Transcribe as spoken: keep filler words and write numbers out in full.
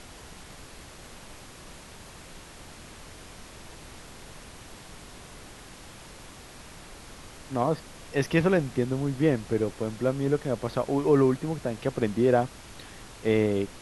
No, es, es que eso lo entiendo muy bien, pero por ejemplo a mí lo que me ha pasado, o, o lo último que también que aprendí era, eh,